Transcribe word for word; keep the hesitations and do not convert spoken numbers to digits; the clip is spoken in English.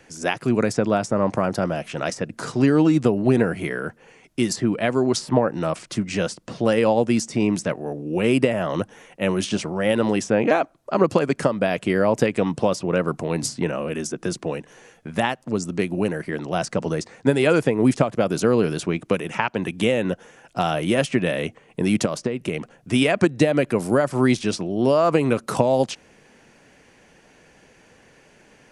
Exactly what I said last night on Primetime Action. I said clearly the winner here is whoever was smart enough to just play all these teams that were way down and was just randomly saying, yeah, I'm going to play the comeback here. I'll take them plus whatever points, you know, it is at this point. That was the big winner here in the last couple of days. And then the other thing, we've talked about this earlier this week, but it happened again uh, yesterday in the Utah State game. The epidemic of referees just loving to call